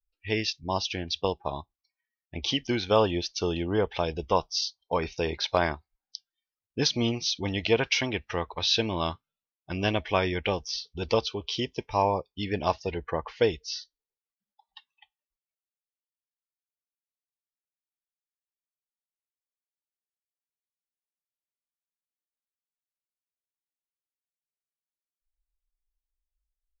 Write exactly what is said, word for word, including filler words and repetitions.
haste, mastery and spell power, and keep those values till you reapply the dots, or if they expire. This means when you get a trinket proc or similar, and then apply your dots, the dots will keep the power even after the proc fades.